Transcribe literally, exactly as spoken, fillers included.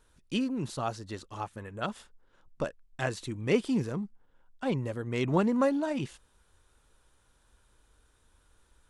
eaten sausages often enough, but as to making them, I never made one in my life.